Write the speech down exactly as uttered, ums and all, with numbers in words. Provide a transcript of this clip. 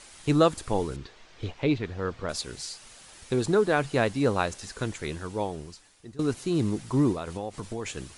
He loved Poland. He hated her oppressors. There was no doubt he idealized his country and her wrongs, until the theme grew out of all proportion.